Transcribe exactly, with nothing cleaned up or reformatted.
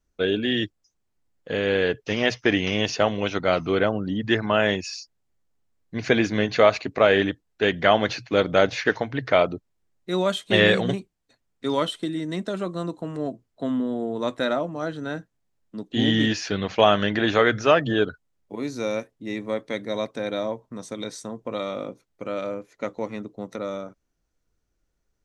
Ele é, tem a experiência, é um bom jogador, é um líder, mas infelizmente eu acho que para ele pegar uma titularidade fica complicado. Eu acho que É ele um, nem, eu acho que ele nem tá jogando como, como lateral mais, né? No clube. isso, no Flamengo ele joga de zagueiro. Pois é. E aí vai pegar lateral na seleção para para ficar correndo contra